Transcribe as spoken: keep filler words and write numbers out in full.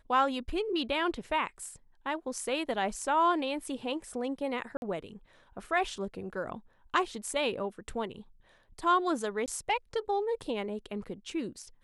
While you pin me down to facts, I will say that I saw Nancy Hanks Lincoln at her wedding, a fresh-looking girl, I should say over twenty. Tom was a respectable mechanic and could choose.